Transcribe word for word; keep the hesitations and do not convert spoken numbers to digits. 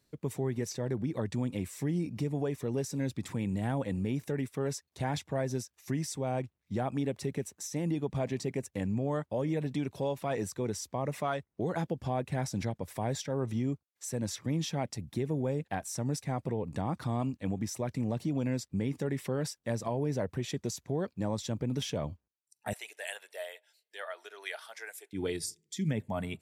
Before we get started, we are doing a free giveaway for listeners between now and May thirty-first. Cash prizes, free swag, yacht meetup tickets, San Diego Padre tickets, and more. All you got to do to qualify is go to Spotify or Apple Podcasts and drop a five-star review. Send a screenshot to giveaway at summers capital dot com, and we'll be selecting lucky winners May thirty-first. As always, I appreciate the support. Now let's jump into the show. I think at the end of the day, there are literally one hundred fifty ways to make money.